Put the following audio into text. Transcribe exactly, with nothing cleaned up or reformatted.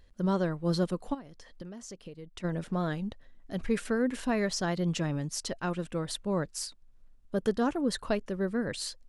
The mother was of a quiet, domesticated turn of mind, and preferred fireside enjoyments to out-of-door sports. But the daughter was quite the reverse,